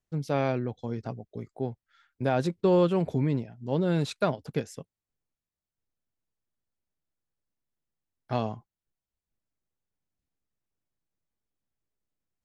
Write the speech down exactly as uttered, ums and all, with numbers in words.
닭가슴살로 거의 다 먹고 있고. 근데 아직도 좀 고민이야. 너는 식단 어떻게 했어? 아,